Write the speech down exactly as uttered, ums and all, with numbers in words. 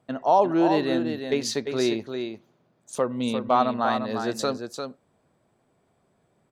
and all and rooted all in, in basically, basically, for me, for bottom me, line bottom is line it's, is a, it's a